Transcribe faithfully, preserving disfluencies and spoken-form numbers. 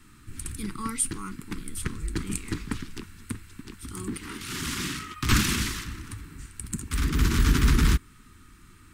And our spawn point is over there. So, okay.